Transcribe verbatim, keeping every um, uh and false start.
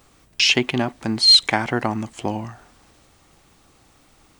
shaken up and scattered on the floor.